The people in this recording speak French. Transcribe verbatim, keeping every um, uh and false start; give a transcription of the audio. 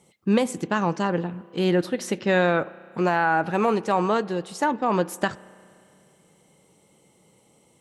Mais c'était pas rentable. Et le truc, c'est que on a vraiment, on était en mode, tu sais, un peu en mode start